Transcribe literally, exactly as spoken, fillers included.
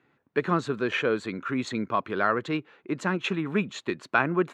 Because of the show's increasing popularity, it's actually reached its bandwidth